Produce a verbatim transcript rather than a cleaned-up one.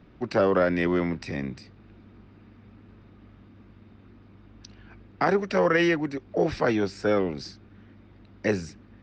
kutaura newe mutendi. Ari kutaura iye kuti offer yourselves as